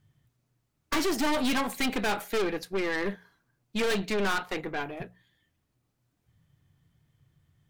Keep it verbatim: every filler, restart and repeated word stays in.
I just don't, you don't think about food. It's weird. You, like, do not think about it.